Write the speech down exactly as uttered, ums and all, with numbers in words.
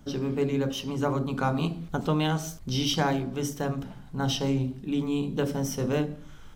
żeby byli lepszymi zawodnikami. Natomiast dzisiaj występ naszej linii defensywy